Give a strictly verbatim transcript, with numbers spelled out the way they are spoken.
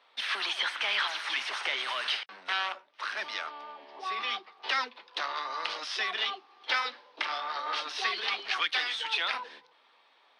Il faut aller sur Skyrock. Il faut aller sur Skyrock. Ah, très bien. Cédric Quentin, Cédric Quentin, Cédric. Je vois qu'il y a du soutien.